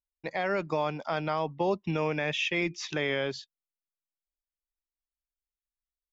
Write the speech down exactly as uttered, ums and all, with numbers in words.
and Eragon are now both known as Shade Slayers.